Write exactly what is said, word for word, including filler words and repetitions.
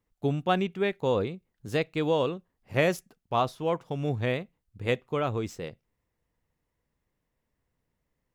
কোম্পানীটোৱে কয় যে কেৱল হেচড পাছৱৰ্ডসমূহহে ভেদ কৰা হৈছে।